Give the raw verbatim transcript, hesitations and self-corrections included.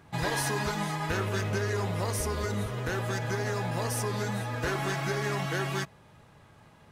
Hustling, every day I'm hustling, every day I'm hustling, every day I'm every